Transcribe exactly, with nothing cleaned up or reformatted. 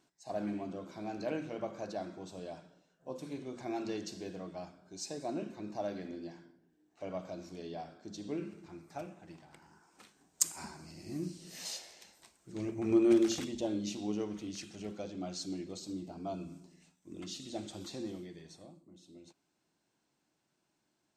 사람이 먼저 강한 자를 결박하지 않고서야 어떻게 그 강한 자의 집에 들어가 그 세간을 강탈하겠느냐. 결박한 후에야 그 집을 강탈하리라. 아멘. 오늘 본문은 십이 장 이십오 절부터 이십구 절까지 말씀을 읽었습니다만 오늘은 십이 장 전체 내용에 대해서 말씀을